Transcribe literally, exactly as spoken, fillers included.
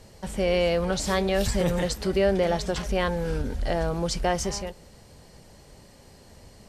Hace unos años en un estudio donde las dos hacían eh, música de sesión.